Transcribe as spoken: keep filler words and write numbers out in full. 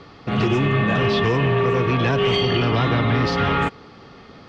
La sombra dilata por la vaga mesa.